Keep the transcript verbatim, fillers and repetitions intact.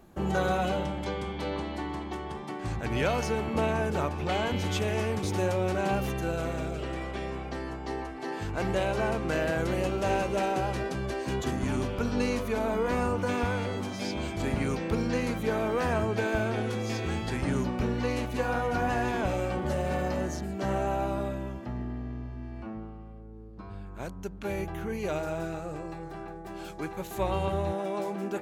And yours and mine are planned to change still and after. And Ella Mary Leather, do you believe your elders? Do you believe your elders? Do you believe your elders now? At the bakery aisle we performed a